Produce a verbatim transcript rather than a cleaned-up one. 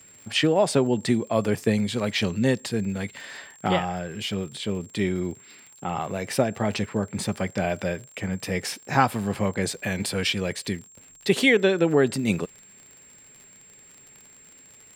She also will do other things, like she'll knit and like uh, yeah. she'll she'll do uh, like side project work and stuff like that. That kind of takes half of her focus, and so she likes to to hear the, the words in English.